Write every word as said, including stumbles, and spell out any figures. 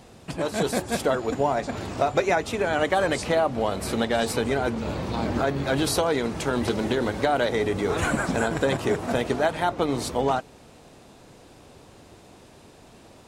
Let's just start with why. Uh, but yeah, I cheated, and I got in a cab once, and the guy said, you know, I, I, I just saw you in terms of endearment. God, I hated you. And I thank you, thank you. That happens a lot.